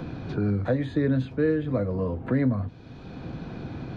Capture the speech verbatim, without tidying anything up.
to, how you see it in Spanish, like a little prima.